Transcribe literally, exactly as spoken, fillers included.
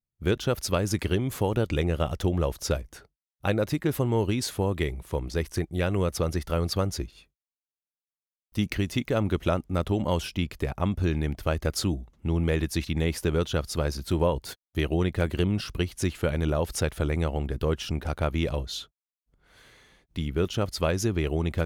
Wirtschaftsweise Grimm fordert längere Atomlaufzeit. Ein Artikel von Maurice Vorgäng vom sechzehnten Januar zweitausendzweiundzwanzig. Die Kritik am geplanten Atomausstieg der Ampel nimmt weiter zu. Nun meldet sich die nächste Wirtschaftsweise zu Wort. Veronika Grimm spricht sich für eine Laufzeitverlängerung der deutschen K K W aus. Die Wirtschaftsweise Veronika